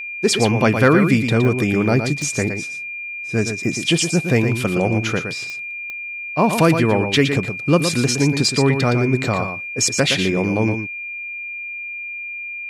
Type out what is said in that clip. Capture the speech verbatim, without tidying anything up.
This one by Very Vito of the United States says it's just the thing for long trips. Our five-year-old Jacob loves listening to Storytime in the car, especially on long